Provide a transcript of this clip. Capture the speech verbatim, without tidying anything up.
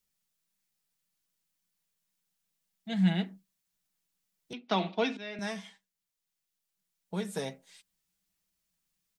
Uhum. Então, pois é, né? Pois é.